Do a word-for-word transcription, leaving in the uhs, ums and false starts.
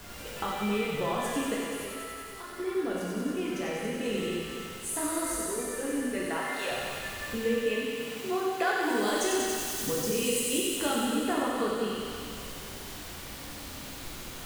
अपने बॉस की तरफ से अपने मजमून के जायजे के लिए सांस रोककर इंतजार किया, लेकिन वो तब हुआ जब मुझे इसकी कम ही तवक्को थी।